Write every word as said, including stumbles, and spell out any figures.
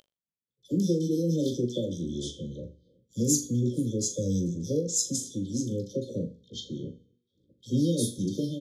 Bu dengeleyen hareketler geliyor sonra. Mayıs bin dokuz yüz doksan yedide swiss T V nokta com açılıyor. Dünya hükümeti